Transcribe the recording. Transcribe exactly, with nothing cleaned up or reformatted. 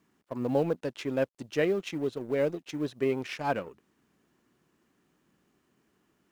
From the moment that she left the jail, she was aware that she was being shadowed.